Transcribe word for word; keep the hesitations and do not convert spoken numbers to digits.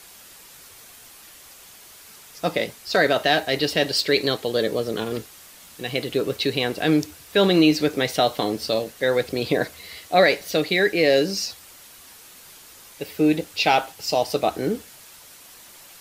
Okay, sorry about that. I just had to straighten out the lid. It wasn't on, and I had to do it with two hands. I'm filming these with my cell phone, so bear with me here. All right, so here is the food chop salsa button.